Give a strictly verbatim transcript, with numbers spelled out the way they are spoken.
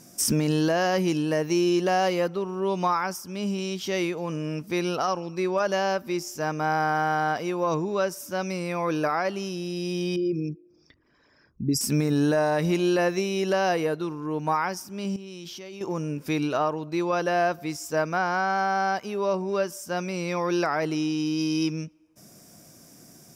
बिस्मिल्लाहिल्लज़ी ला यदुर्रु मअ इस्मिही शैउन फिल अर्दि वला फिस समाइ व हुवस समीउल अलीम। बिस्मिल्लाहिल्लज़ी ला यदुर्रु मअ इस्मिही शैउन फिल अर्दि वला फिस समाइ व हुवस समीउल अलीम।